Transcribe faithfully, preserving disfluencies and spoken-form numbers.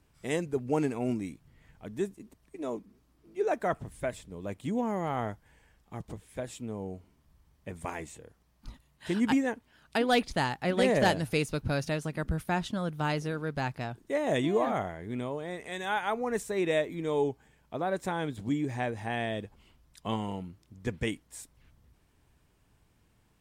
and the one and only. Uh, this, you know, you're like our professional. Like you are our our professional advisor. Can you be I, that? I liked that. I liked yeah. that in the Facebook post. I was like, our professional advisor, Rebecca. Yeah, you yeah. are. You know, and and I, I want to say that, you know, a lot of times we have had um, debates.